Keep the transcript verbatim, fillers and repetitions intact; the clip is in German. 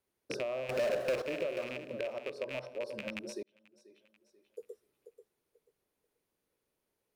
Da, da steht er lang und er hat doch Sommersprossen im Gesicht.